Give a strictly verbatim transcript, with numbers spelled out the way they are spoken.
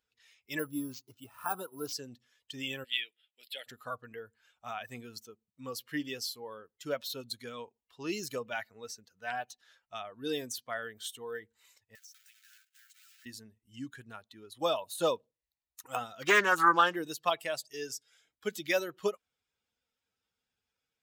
interviews. If you haven't listened to the interview with Doctor Carpenter, uh, I think it was the most previous or two episodes ago, please go back and listen to that. Uh, really inspiring story. And something reason you could not do as well. So uh, again, as a reminder, this podcast is put together, put